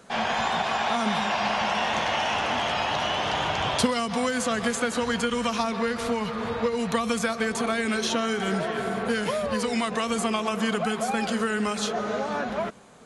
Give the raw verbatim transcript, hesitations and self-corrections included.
Um, to our boys, I guess that's what we did all the hard work for. We're all brothers out there today, and it showed. And yeah, you're all my brothers, and I love you to bits. Thank you very much.